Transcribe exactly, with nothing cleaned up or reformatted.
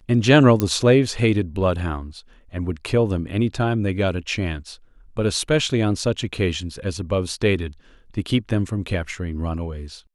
In general, the slaves hated bloodhounds and would kill them any time they got a chance, but especially on such occasions as above stated, to keep them from capturing runaways.